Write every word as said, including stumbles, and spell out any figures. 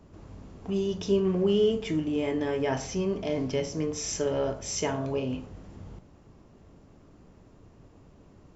Wee Kim Wee Juliana Yasin and Jasmine Ser Xiang Wei